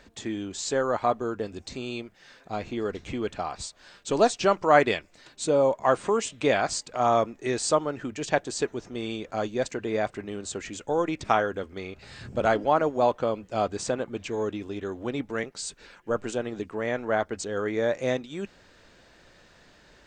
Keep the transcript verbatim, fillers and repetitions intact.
to Sarah Hubbard and the team uh, here at Acuitas. So let's jump right in. So our first guest um, is someone who just had to sit with me uh, yesterday afternoon, so she's already tired of me. But I want to welcome uh, the Senate Majority Leader, Winnie Brinks, representing the Grand Rapids area, and you